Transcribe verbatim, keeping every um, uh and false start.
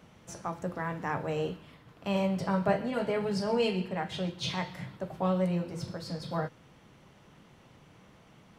off the ground that way. And, um, but you know, there was no way we could actually check the quality of this person's work.